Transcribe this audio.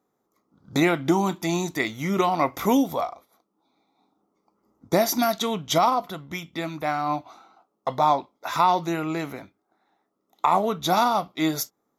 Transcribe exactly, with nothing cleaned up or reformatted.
they're doing things that you don't approve of. That's not your job to beat them down about how they're living. Our job is